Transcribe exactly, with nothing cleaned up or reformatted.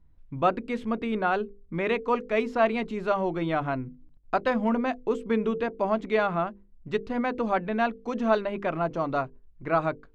ਬਦਕਿਸਮਤੀ ਨਾਲ, ਮੇਰੇ ਕੋਲ ਕਈ ਸਾਰੀਆਂ ਚੀਜ਼ਾਂ ਹੋ ਗਈਆਂ ਹਨ, ਅਤੇ ਹੁਣ ਮੈਂ ਉਸ ਬਿੰਦੂ 'ਤੇ ਪਹੁੰਚ ਗਿਆ ਹਾਂ ਜਿੱਥੇ ਮੈਂ ਤੁਹਾਡੇ ਨਾਲ ਕੁੱਝ ਹੱਲ ਨਹੀਂ ਕਰਨਾ ਚਾਹੁੰਦਾ। ਗ੍ਰਾਹਕ